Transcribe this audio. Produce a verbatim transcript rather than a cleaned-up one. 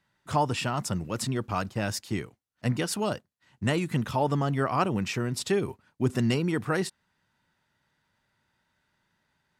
Call the shots on what's in your podcast queue. And guess what? Now you can call them on your auto insurance too with the Name Your Price.